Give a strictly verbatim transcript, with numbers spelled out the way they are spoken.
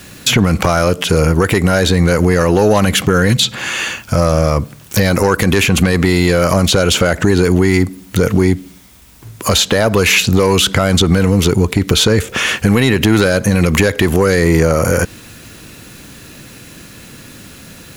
instrument pilot, uh, recognizing that we are low on experience uh, and or conditions may be uh, unsatisfactory, that we that we establish those kinds of minimums that will keep us safe. And we need to do that in an objective way. Uh,